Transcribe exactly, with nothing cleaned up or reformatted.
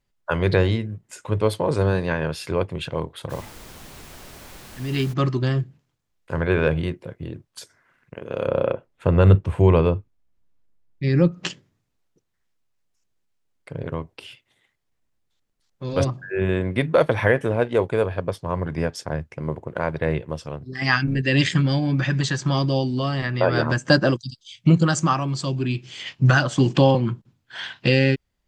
أمير عيد كنت باسمعه زمان يعني، بس دلوقتي مش أوي بصراحة. أمير عيد برضو جامد. أمير عيد أكيد أكيد. آه، فنان الطفولة ده. كايروك. كايروكي. بس اه. آه، جيت بقى في الحاجات الهادية وكده، بحب أسمع عمرو دياب ساعات لما بكون قاعد رايق مثلا. لا يا عم، ده رخم أوي، ما بحبش أسمعه ده والله، لا يعني يا ب- عم. بستثقله كده. ممكن أسمع رامي صبري، بهاء سلطان. إيه.